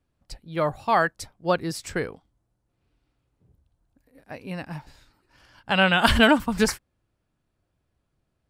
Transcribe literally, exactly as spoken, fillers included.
your heart what is true. You know, I don't know. I don't know if I'm just